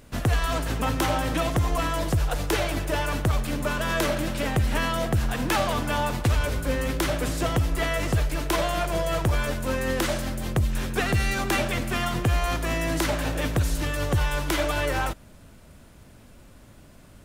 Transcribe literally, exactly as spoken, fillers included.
My mind overwhelms, I think that I'm broken, but I hope you can't help. I know I'm not perfect, but some days I feel far more worthless. Baby, you make me feel nervous. If I still have you, I have